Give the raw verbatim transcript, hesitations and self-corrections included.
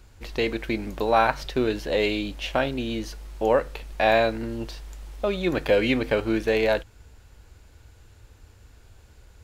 today between Blast, who is a Chinese orc, and oh Yumiko, Yumiko, who's a uh,